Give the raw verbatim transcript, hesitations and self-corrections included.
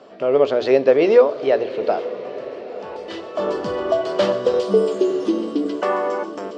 Nos vemos en el siguiente vídeo y a disfrutar.